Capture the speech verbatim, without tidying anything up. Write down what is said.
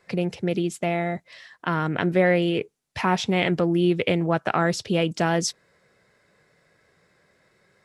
marketing committees there. Um, I'm very passionate and believe in what the R S P A does